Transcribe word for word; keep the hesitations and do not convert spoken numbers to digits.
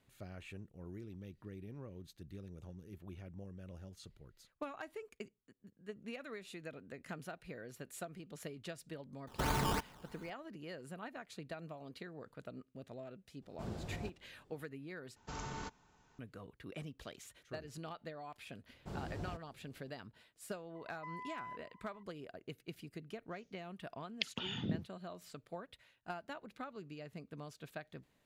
fashion or really make great inroads to dealing with homeless if we had more mental health supports. Well, I think it, the the other issue that that comes up here is that some people say just build more places, but the reality is, and I've actually done volunteer work with a, with a lot of people on the street over the years, to go to any place. True. That is not their option, uh, not an option for them. So, um, yeah, probably if, if you could get right down to on-the-street mental health support, uh, that would probably be, I think, the most effective